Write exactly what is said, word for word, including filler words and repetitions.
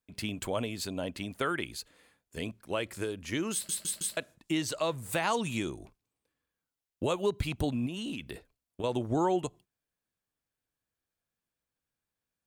nineteen twenties and nineteen thirties. Think like the Jews. That is of value. What will people need? Well, the world